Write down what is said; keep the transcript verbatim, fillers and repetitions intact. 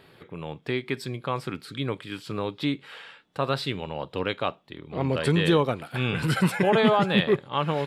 の締結に関する次の記述のうち正しいものはどれかっていう問題で。あ、もう全然わかんない。うん、これはね、あの、